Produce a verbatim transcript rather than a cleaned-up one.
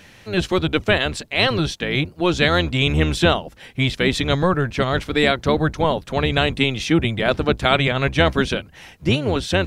Is for the defense and the state was Aaron Dean himself. He's facing a murder charge for the October twelfth, twenty nineteen shooting death of a Tatiana Jefferson. Dean was sent